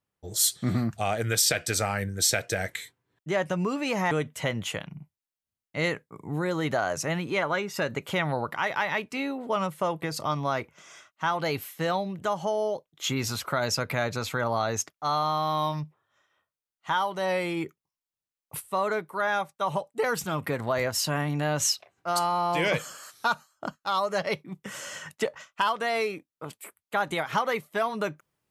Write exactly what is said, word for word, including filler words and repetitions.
mm-hmm. uh, in the set design and the set deck. Yeah, the movie had good tension. It really does. And yeah, like you said, the camera work. I I, I do want to focus on like how they filmed the whole Jesus Christ, okay, I just realized. Um how they photographed the whole there's no good way of saying this. Um, do it. How they how they God damn how they filmed the